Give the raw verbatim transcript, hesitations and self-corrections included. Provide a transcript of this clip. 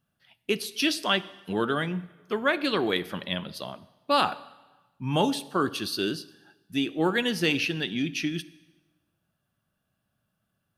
It's just like ordering the regular way from Amazon. But most purchases, the organization that you choose